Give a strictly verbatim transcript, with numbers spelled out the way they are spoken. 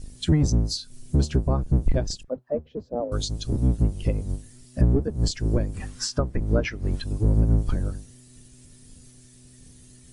Its reasons, Mister Bach confessed, but anxious hours until evening came, and with it Mister Wang, stumping leisurely to the Roman Empire.